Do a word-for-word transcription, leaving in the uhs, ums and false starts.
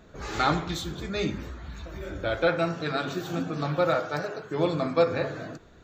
नाम की सूची नहीं, डाटा डंप एनालिसिस में तो नंबर आता है, तो केवल नंबर है।